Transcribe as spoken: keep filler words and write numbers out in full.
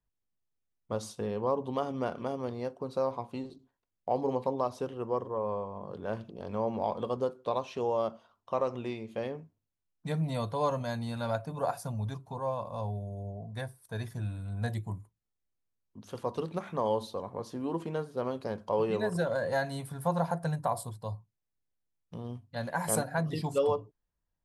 بس برضه مهما مهما يكن سامح حفيظ عمره ما طلع سر بره الاهلي. يعني هو مع- لغايه دلوقتي متعرفش هو خرج ليه، فاهم؟ يا ابني يعتبر يعني انا بعتبره احسن مدير كرة او جه في تاريخ النادي كله. في فترتنا احنا اه الصراحه، بس بيقولوا في ناس زمان كانت قويه في ناس برضه. يعني في الفترة حتى اللي انت عصرتها، مم. يعني يعني احسن حد خطيب شفته. دوت.